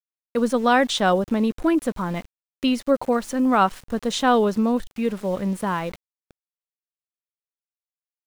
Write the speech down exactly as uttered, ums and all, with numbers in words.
It was a large shell with many points upon it. These were coarse and rough, but the shell was most beautiful inside.